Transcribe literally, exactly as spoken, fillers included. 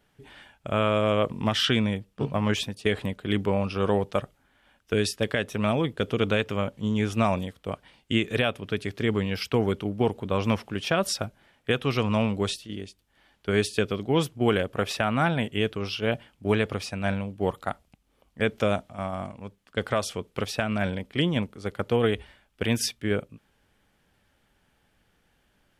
э, машины, полномочная техника, либо он же ротор. То есть такая терминология, которую до этого и не знал никто. И ряд вот этих требований, что в эту уборку должно включаться, это уже в новом ГОСТе есть. То есть этот ГОСТ более профессиональный, и это уже более профессиональная уборка. Это а, вот как раз вот профессиональный клининг, за который, в принципе...